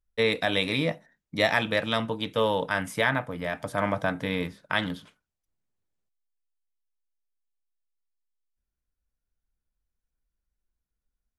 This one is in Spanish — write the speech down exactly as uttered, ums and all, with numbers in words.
eh, alegría. Ya al verla un poquito anciana, pues ya pasaron bastantes años.